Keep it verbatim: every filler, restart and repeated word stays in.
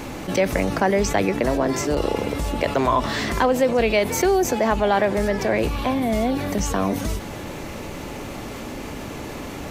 different colors that you're gonna want to get them all. I was able to get two, so they have a lot of inventory. And the sound